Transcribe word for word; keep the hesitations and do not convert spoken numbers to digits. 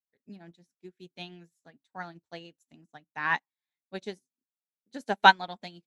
you know, just goofy things like twirling plates, things like that, which is just a fun little thing you